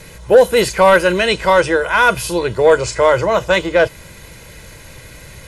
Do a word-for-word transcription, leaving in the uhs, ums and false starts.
Both these cars and many cars here are absolutely gorgeous cars. I want to thank you guys